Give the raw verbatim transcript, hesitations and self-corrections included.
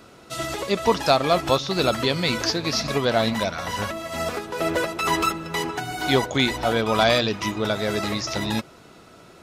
e portarla al posto della B M X che si troverà in garage. Io qui avevo la Elegy, quella che avete visto all'inizio.